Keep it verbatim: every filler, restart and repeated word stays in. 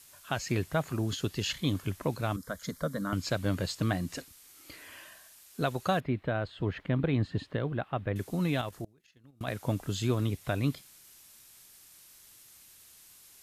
ħasil ta' flus u tixħin fil-programm ta' ċittadinanza b'investiment. L-avukati ta' Sur Xkembri insistew li qabel ikunu jafu x'inhuma l-konklużjonijiet tal-inkjesta